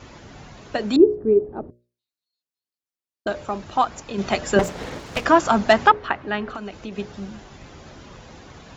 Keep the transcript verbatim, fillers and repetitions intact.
But these grades are from ports in Texas because of better pipeline connectivity.